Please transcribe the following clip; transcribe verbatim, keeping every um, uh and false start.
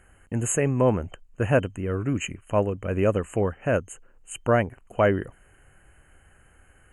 In the same moment, the head of the Aruji, followed by the other four heads, sprang at Kwairyō.